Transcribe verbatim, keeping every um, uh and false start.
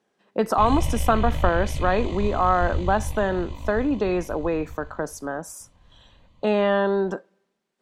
It's almost December first, right? We are less than thirty days away for Christmas. And